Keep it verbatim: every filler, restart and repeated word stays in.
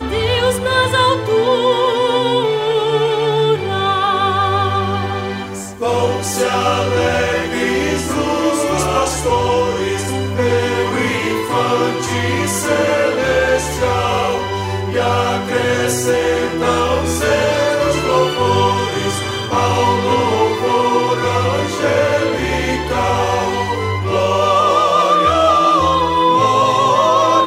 Deus nas alturas. Vão se alegres os pastores, ver o infante celestial, e acrescentam seus louvores ao louvor angelical. Glória,